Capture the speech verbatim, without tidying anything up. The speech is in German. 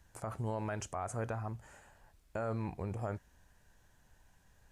einfach nur meinen Spaß heute haben. Ähm, und